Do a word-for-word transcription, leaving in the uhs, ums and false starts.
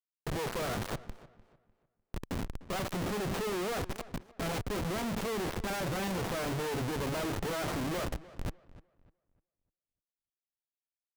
go far. That can pretty clear up. And I put one total size magnifier here to give a nice glossy look.